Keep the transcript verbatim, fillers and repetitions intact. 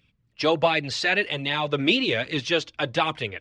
Joe Biden said it, and now the media is just adopting it.